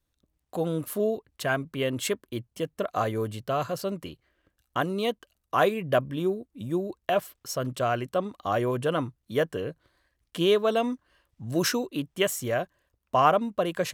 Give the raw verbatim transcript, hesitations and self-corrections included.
kung fu चाम्पियनशिप् इत्यत्र आयोजिताः सन्ति, अन्यत् ऐ डब्ल्यू यू एफ् सञ्चालितम् आयोजनं यत् केवलं वुशु इत्यस्य पारम्परिकशक्तीनां